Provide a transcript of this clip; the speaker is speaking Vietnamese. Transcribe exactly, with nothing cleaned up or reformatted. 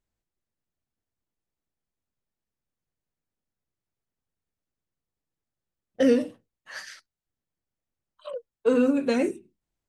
Ừ. Ừ đấy.